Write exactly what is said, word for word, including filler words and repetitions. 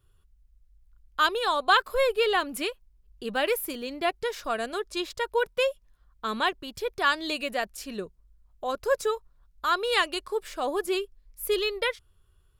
আমি অবাক হয়ে গেলাম যে এবারে সিলিণ্ডারটা সরানোর চেষ্টা করতেই আমার পিঠে টান লেগে যাচ্ছিল, অথচ আমি আগে খুব সহজেই সিলিণ্ডার